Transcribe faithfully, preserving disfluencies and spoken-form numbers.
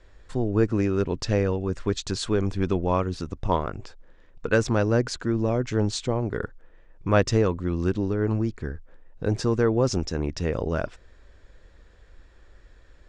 full wiggly little tail with which to swim through the waters of the pond. But as my legs grew larger and stronger, my tail grew littler and weaker, until there wasn't any tail left.